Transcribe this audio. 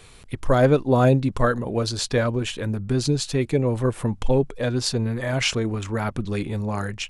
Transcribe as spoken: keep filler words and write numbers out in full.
A private line department was established and the business taken over from Pope, Edison, and Ashley was rapidly enlarged.